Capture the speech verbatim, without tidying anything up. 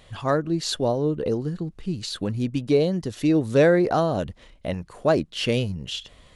hardly swallowed a little piece when he began to feel very odd and quite changed.